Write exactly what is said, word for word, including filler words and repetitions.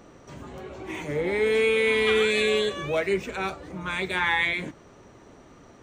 Hey, what is up, my guy?